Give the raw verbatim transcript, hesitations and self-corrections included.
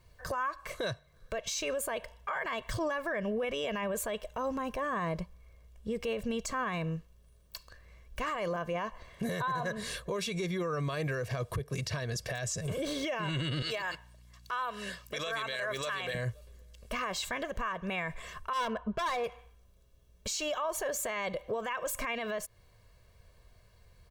clock. But she was like, aren't I clever and witty? And I was like, oh my God, you gave me time. God, I love ya. Um, or she gave you a reminder of how quickly time is passing. Yeah, yeah. Um, we love you, Mare. We love time. you, Mare. Gosh, friend of the pod, Mare. Um, but she also said, well, that was kind of a